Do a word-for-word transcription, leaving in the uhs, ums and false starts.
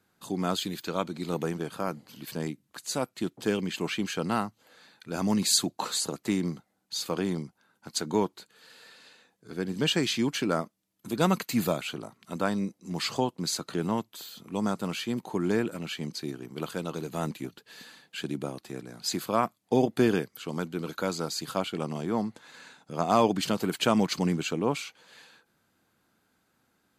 ומאז שהיא נפטרה בגיל ארבעים ואחת, לפני קצת יותר מ-שלושים שנה, להמון עיסוק, סרטים, ספרים, הצגות, ונדמה שהאישיות שלה, וגם הכתיבה שלה, עדיין מושכות, מסקרנות, לא מעט אנשים, כולל אנשים צעירים, ולכן הרלוונטיות שדיברתי עליה. ספרה אור פרא, שעומד במרכז השיחה שלנו היום, ראה אור בשנת אלף תשע מאות שמונים ושלוש,